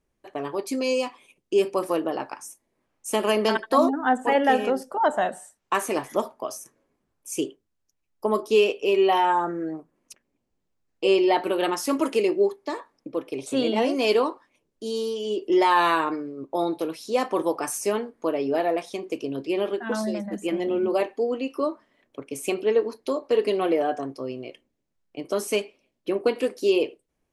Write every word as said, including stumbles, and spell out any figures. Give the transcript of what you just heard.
hasta las ocho y media y después vuelve a la casa. Se Ah, reinventó no, hacer las porque dos cosas. hace las dos cosas. Sí, como que en la, mm, en la programación porque le gusta y porque le genera Sí, dinero y la mm, odontología por vocación, por ayudar a la gente que no tiene ah, recursos y se bueno, atiende en un sí. lugar público, porque siempre le gustó, pero que no le da tanto dinero. Entonces, yo encuentro que